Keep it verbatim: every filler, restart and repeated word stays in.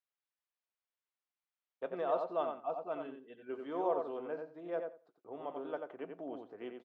يا ابني أصلًا أصلًا ال الreviewers والناس ديّة هم بيقولوا لك رِب وستريبس.